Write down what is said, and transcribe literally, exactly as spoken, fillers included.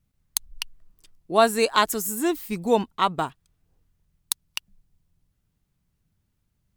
Wɔdze atosodze fi guam aba.